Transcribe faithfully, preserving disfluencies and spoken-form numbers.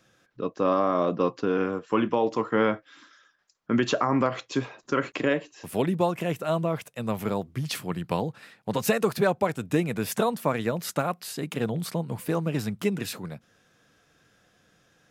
dat, uh, dat uh, volleybal toch uh, een beetje aandacht terugkrijgt. Volleybal krijgt aandacht en dan vooral beachvolleybal. Want dat zijn toch twee aparte dingen. De strandvariant staat, zeker in ons land, nog veel meer in zijn kinderschoenen.